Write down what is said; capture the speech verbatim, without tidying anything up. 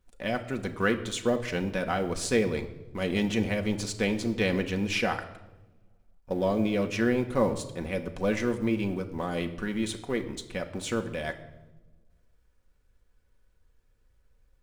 after the great disruption that I was sailing, my engine having sustained some damage in the shock, along the Algerian coast, and had the pleasure of meeting with my previous acquaintance, Captain Servadac.